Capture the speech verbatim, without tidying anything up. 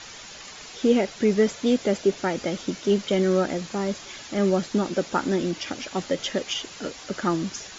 He had previously testified that he gave general advice and was not the partner in charge of the church accounts.